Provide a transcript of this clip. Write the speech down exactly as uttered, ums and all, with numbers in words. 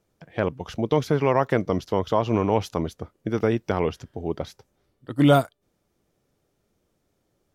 helpoksi. Mutta onko se silloin rakentamista vai onko se asunnon ostamista? Mitä te itse haluaisitte puhua tästä? No kyllä